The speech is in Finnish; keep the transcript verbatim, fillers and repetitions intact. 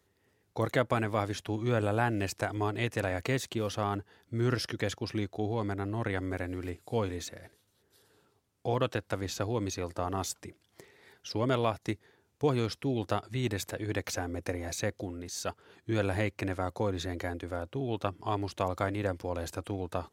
Korkeapaine vahvistuu yöllä lännestä maan etelä- ja keskiosaan. Myrskykeskus liikkuu huomenna Norjanmeren yli Koilliseen. Odotettavissa huomisiltaan asti. Suomenlahti, pohjoistuulta viidestä yhdeksään metriä sekunnissa. Yöllä heikkenevää koilliseen kääntyvää tuulta, aamusta alkaen idän puoleista tuulta